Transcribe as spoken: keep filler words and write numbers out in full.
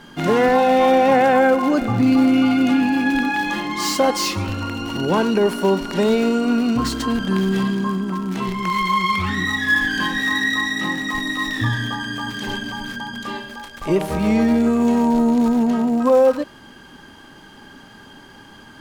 There would be such wonderful things to do. If you